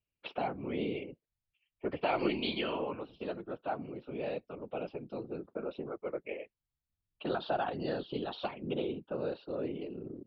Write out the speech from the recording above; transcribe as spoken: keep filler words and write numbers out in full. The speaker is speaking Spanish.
Estaba muy, creo que estaba muy niño, no sé si la película estaba muy subida de tono para ese entonces, pero sí me acuerdo que, que las arañas y la sangre y todo eso y el,